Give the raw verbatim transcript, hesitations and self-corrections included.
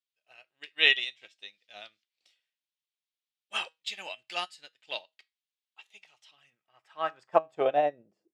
uh, re- really interesting. Um, well, do you know what? I'm glancing at the clock. I think our time our time has come to an end.